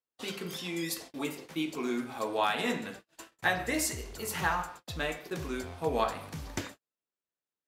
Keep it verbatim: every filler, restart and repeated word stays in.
be confused with the Blue Hawaiian. And this is how to make the Blue Hawaiian.